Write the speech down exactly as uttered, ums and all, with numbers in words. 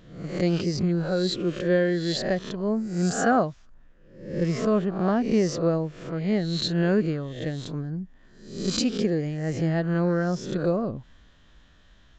I think his new host looked very respectable himself, but he thought it might be as well for him to know the old gentleman, particularly as he had nowhere else to go.